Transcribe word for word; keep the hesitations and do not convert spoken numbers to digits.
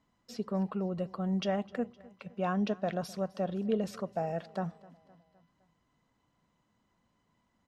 Si conclude con Jack che piange per la sua terribile scoperta.